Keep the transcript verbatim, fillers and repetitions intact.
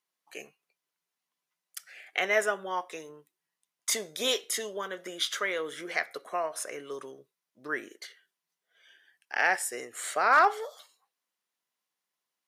And as I'm walking, to get to one of these trails, you have to cross a little bridge. I said, Father,